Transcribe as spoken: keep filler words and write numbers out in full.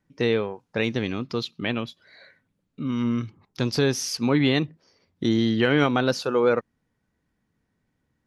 veinte o treinta minutos, menos. Mm, entonces, muy bien. Y yo a mi mamá la suelo ver